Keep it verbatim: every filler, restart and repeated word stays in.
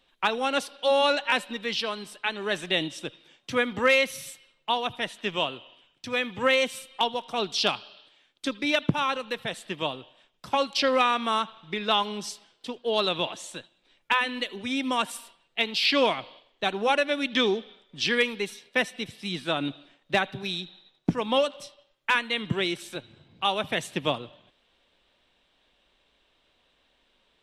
I want us all as Nevisians and residents to embrace our festival, to embrace our culture, to be a part of the festival. Culturama belongs to all of us. And we must ensure that whatever we do during this festive season, that we promote and embrace our festival.